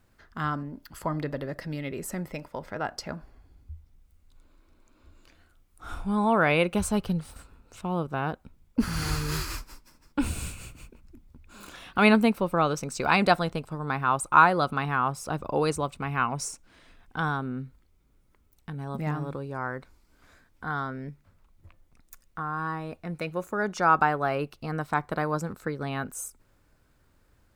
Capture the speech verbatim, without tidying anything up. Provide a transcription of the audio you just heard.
um, formed a bit of a community. So I'm thankful for that too. Well, all right. I guess I can f- follow that. Um, I mean, I'm thankful for all those things too. I am definitely thankful for my house. I love my house. I've always loved my house. Um, and I love yeah. my little yard. Um, I am thankful for a job I like and the fact that I wasn't freelance.